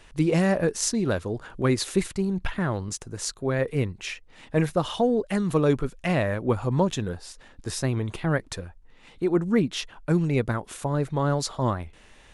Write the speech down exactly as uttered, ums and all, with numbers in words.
The air at sea level weighs fifteen pounds to the square inch, and if the whole envelope of air were homogeneous, the same in character, it would reach only about five miles high.